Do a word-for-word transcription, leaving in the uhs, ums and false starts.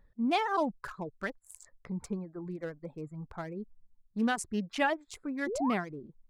"Now, culprits," continued the leader of the hazing party, "you must be judged for your temerity.